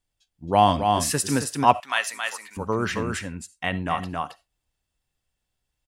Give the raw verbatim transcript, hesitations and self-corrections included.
Wrong. Wrong. The system, the system is optimizing, optimizing for conversions, conversions and not, and not